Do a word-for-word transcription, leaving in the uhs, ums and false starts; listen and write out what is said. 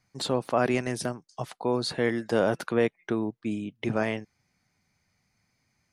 So of Arianism, of course, held the earthquake to be divine.